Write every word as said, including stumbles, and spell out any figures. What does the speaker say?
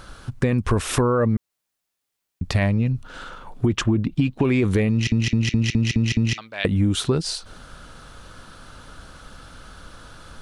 then prefer a companion which would equally avenge combat useless?